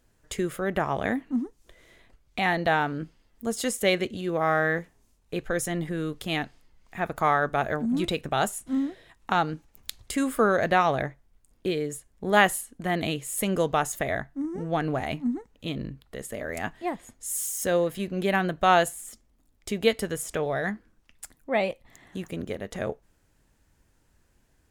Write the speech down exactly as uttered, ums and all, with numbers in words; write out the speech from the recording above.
two for a dollar. Mm-hmm. And um, let's just say that you are a person who can't have a car, but or mm-hmm. you take the bus. Mm-hmm. Um, two for a dollar is less than a single bus fare mm-hmm. one way mm-hmm. in this area. Yes. So if you can get on the bus to get to the store, right, you can get a tote.